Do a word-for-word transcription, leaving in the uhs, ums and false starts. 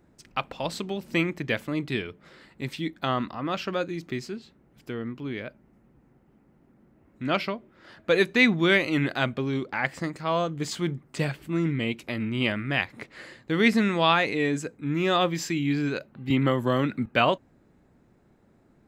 a possible thing to definitely do. If you, um, I'm not sure about these pieces, if they're in blue yet. I'm not sure. But if they were in a blue accent color, this would definitely make a Nia mech. The reason why is Nia obviously uses the maroon belt.